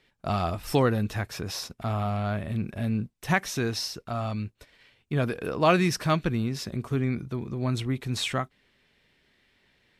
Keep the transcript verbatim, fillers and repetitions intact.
uh, Florida and Texas. Uh, and, and Texas, um, you know, the, a lot of these companies, including the, the ones Reconstruct,